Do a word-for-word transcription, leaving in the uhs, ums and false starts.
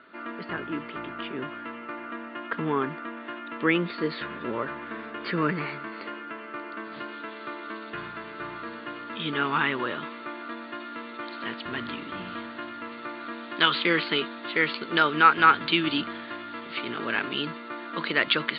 without you, Pikachu. Come on, bring this war to an end. You know I will. That's my duty. No, seriously, seriously, no, not not duty, if you know what I mean. Okay, that joke is